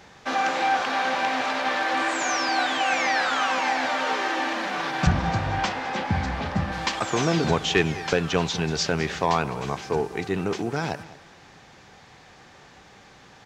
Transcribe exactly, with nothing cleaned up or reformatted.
I can remember watching Ben Johnson in the semi-final and I thought he didn't look all that.